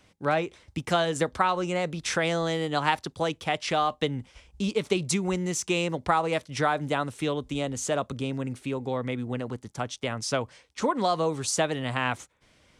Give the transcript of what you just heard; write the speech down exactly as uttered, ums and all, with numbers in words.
right? Because they're probably going to be trailing and they'll have to play catch up. And if they do win this game, they'll probably have to drive them down the field at the end to set up a game-winning field goal or maybe win it with the touchdown. So Jordan Love over seven and a half